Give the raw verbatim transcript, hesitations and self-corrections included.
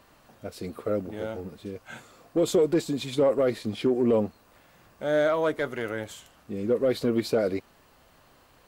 That's incredible yeah. performance, yeah. What sort of distance you like racing, short or long? Uh, I like every race. Yeah, you like racing every Saturday?